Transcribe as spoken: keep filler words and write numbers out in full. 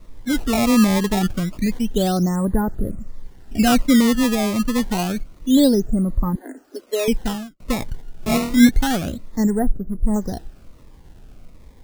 This latter mode of entrance Missy Gale now adopted, and as she made her way into the house, Lily came upon her with very silent steps, walked in the parlor, and arrested her progress.